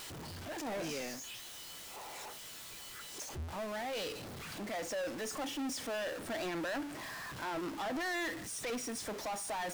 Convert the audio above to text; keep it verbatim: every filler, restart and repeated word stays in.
Yeah. All right. Okay, so this question's for, for Amber. Um, are there spaces for plus size